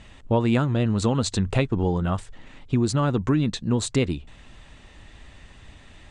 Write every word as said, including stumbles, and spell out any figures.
While the young man was honest and capable enough, he was neither brilliant nor steady.